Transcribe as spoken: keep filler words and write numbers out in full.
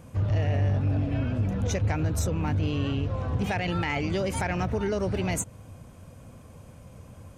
ehm, cercando insomma di, di fare il meglio e fare una loro prima esperienza.